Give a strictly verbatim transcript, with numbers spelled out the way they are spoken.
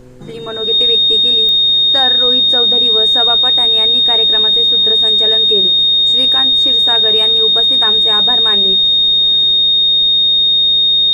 आपली मनोगते व्यक्त केली तर रोहित चौधरी व सबा पठाण यांनी कार्यक्रमाचे सूत्रसंचालन केले. श्रीकांत क्षीरसागर यांनी उपस्थित आमचे आभार मानले.